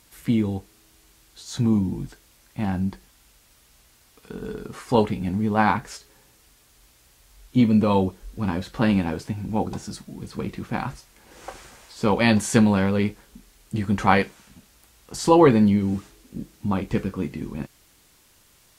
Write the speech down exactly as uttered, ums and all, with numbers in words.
feel smooth and uh, floating and relaxed, even though when I was playing it I was thinking, whoa, this is, is way too fast. So, and similarly, you can try it slower than you might typically do.